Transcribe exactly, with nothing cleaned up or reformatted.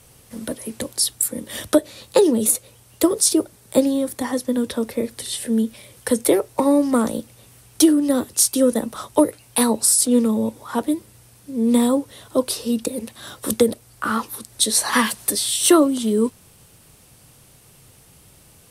but I don't sip for him. But anyways, don't steal any of the Hazbin Hotel characters from me, because they're all mine. Do not steal them, or else you know what will happen. No? Okay then. Well then I will just have to show you.